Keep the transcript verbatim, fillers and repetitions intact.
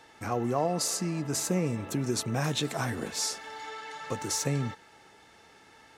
how we all see the same through this magic iris, but the same